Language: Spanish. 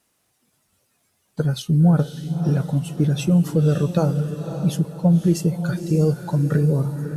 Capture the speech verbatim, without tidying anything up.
Tras su muerte, la conspiración fue derrotada y sus cómplices castigados con rigor.